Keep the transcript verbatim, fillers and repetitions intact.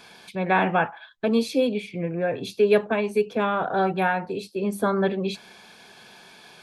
gelişmeler var. Hani şey düşünülüyor, işte yapay zeka e, geldi, işte insanların iş